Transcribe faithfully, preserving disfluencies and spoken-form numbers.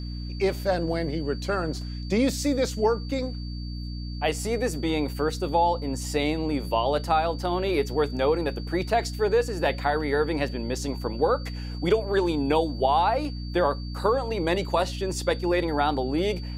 if and when he returns. Do you see this working? I see this being, first of all, insanely volatile, Tony. It's worth noting that the pretext for this is that Kyrie Irving has been missing from work. We don't really know why. There are currently many questions speculating around the league